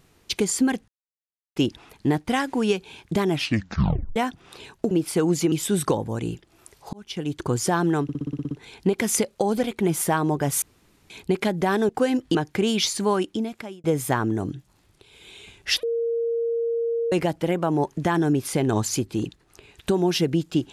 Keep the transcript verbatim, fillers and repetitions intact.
smrti na tragu je današnja umice uzim Isus govori: hoće li tko za mnom, neka se odrekne samoga, neka dano kojem ima križ svoj i neka ide za mnom. Što ga trebamo danomice nositi? To može biti